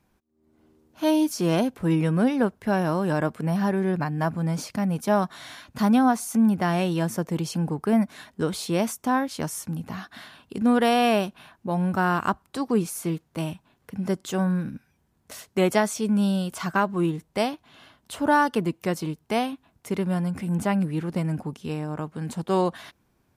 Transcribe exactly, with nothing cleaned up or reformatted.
헤이지의 볼륨을 높여요. 여러분의 하루를 만나보는 시간이죠. 다녀왔습니다에 이어서 들으신 곡은 로시의 Stars였습니다. 이 노래 뭔가 앞두고 있을 때, 근데 좀 내 자신이 작아 보일 때, 초라하게 느껴질 때 들으면 굉장히 위로되는 곡이에요. 여러분, 저도